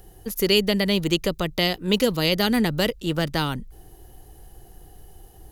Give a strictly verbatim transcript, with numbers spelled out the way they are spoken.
சிறை தண்டனை விதிக்கப்பட்ட மிக வயதான நபர் இவர்தான்.